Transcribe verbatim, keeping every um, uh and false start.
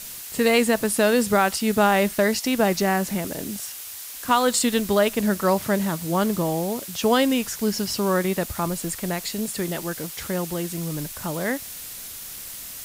Today's episode is brought to you by Thirsty by Jazz Hammonds. College student Blake and her girlfriend have one goal: join the exclusive sorority that promises connections to a network of trailblazing women of color.